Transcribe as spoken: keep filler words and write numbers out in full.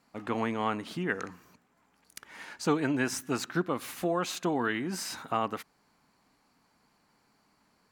going on here. So in this, this group of four stories, uh, the